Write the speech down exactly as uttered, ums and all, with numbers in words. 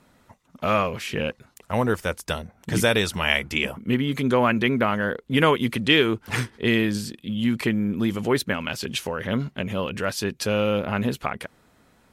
Oh, shit. I wonder if that's done, because that is my idea. Maybe you can go on Ding Donger. You know what you could do is you can leave a voicemail message for him, and he'll address it uh, on his podcast.